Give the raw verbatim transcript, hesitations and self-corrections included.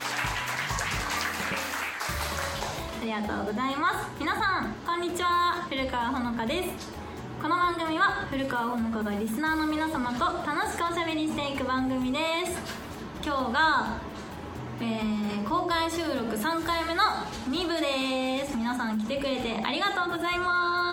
ありがとうございます。皆さんこんにちは、古川ほのかです。この番組は古川ほのかがリスナーの皆様と楽しくおしゃべりしていく番組です。今日が、えー、公開収録さんかいめのに部です。皆さん来てくれてありがとうございます。